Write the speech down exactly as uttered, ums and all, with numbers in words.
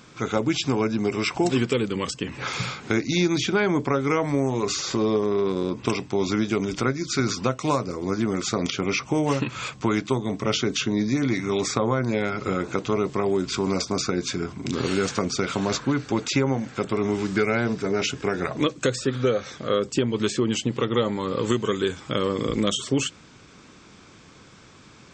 Как обычно, Владимир Рыжков и Виталий Домарский. И начинаем мы программу с, тоже по заведенной традиции с доклада Владимира Александровича Рыжкова по итогам прошедшей недели и голосования, которое проводится у нас на сайте радиостанции «Эхо Москвы» по темам, которые мы выбираем для нашей программы. Ну, как всегда, тему для сегодняшней программы выбрали наши слушатели.